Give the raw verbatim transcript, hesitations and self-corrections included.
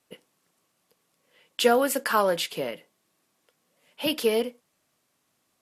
Joe is a college kid. Hey kid.